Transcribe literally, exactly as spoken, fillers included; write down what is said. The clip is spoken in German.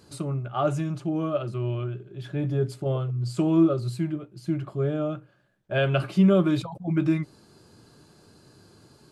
so ein Asien-Tour. Also ich rede jetzt von Seoul, also Süd Südkorea. Ähm, nach China will ich auch unbedingt.